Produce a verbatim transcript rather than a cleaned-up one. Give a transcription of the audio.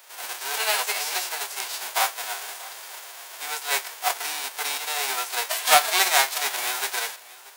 And the during his meditation back in it, he was like, he was like struggling actually the music director.